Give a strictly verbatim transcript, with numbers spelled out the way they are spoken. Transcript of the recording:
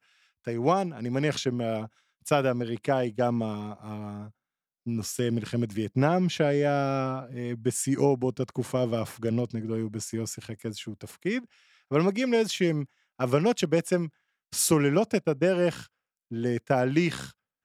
טיואן, אני מניח שמהצד האמריקאי גם הנושא מלחמת וייטנאם שהיה בשיאו באותה תקופה וההפגנות נגדו היו בשיאו שיחק איזשהו תפקיד, אבל מגיעים לאיזשהם הבנות שבעצם סוללות את הדרך לתהליך